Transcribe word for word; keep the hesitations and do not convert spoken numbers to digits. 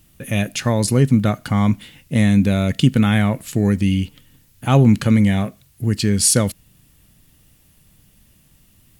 at charles latham dot com, and uh, keep an eye out for the album coming out, which is Self.